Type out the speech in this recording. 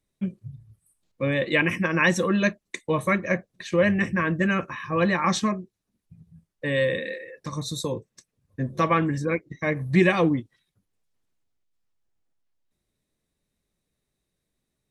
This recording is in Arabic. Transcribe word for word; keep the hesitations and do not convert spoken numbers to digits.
يعني احنا انا عايز اقول لك وافاجئك شويه ان احنا عندنا حوالي عشر آه، تخصصات. انت طبعا بالنسبه لك دي حاجه كبيره قوي.